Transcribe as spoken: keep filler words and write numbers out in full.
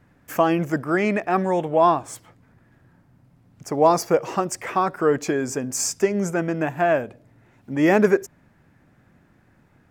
Find the green emerald wasp. It's a wasp that hunts cockroaches and stings them in the head. And the end of it